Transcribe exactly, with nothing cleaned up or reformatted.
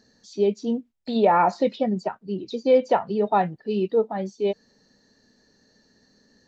一些金币啊、碎片的奖励。这些奖励的话，你可以兑换一些